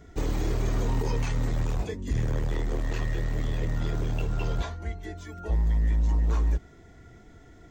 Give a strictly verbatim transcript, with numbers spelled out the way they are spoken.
We get you bumped, we get you bumped.